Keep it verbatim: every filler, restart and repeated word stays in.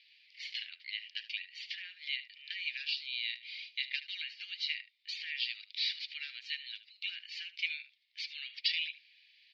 Zdravlje, dakle, zdravlje najvažnije, jer kad bolest dođe, staje život, usporava zemljina kugla, zatim smo naučili